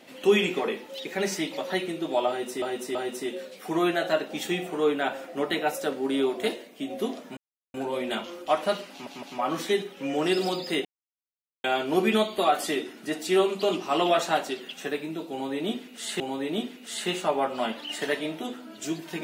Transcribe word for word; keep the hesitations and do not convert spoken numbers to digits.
তৈরি করে। এখানে সেই কথাই কিন্তু বলা হয়েছে হয়েছে ফুরোয় না তার কিছুই ফুরোয় না, নোটে গাছটা বুড়িয়ে ওঠে কিন্তু মুড়োয় না। অর্থাৎ মানুষের মনের মধ্যে নবীনত্ব আছে, যে চিরন্তন ভালোবাসা আছে, সেটা কিন্তু কোনোদিনই কোনোদিনই শেষ হবার নয়, সেটা কিন্তু যুগ থেকে